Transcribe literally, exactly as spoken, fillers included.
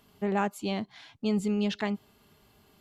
relacje między mieszkańcami